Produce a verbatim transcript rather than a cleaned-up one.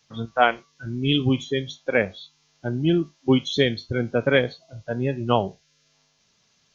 representant en mil vuit-cents tres. En mil vuit-cents trenta-tres en tenia dinou.